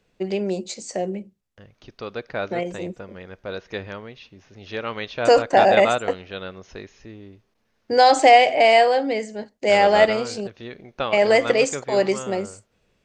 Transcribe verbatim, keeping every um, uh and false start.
o limite, sabe? É, que toda casa Mas tem enfim. também, né? Parece que é realmente isso. Assim, geralmente a Total, atacada é essa. laranja, né? Não sei se Nossa, é, é ela mesma. É ela a é laranja, laranjinha. viu? Então, Ela eu é lembro que três eu vi cores, uma, mas.